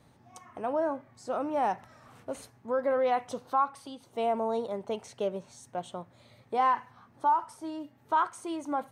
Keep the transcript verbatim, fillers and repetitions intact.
And I will. So, um, yeah. Let's, we're going to react to Foxy's Family and Thanksgiving Special. Yeah, Foxy. Foxy is my